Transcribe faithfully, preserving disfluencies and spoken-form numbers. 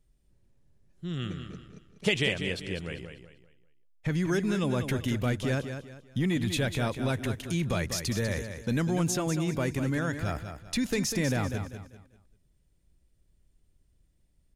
Hmm. K J M, E S P N Radio. Have you ridden an electric e-bike yet? You need to check out Electric E-Bikes today, the number one selling e-bike in America. Two things stand out.